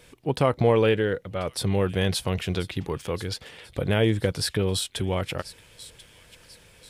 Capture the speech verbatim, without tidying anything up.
We'll talk more later about some more advanced functions of keyboard focus, but now you've got the skills to watch our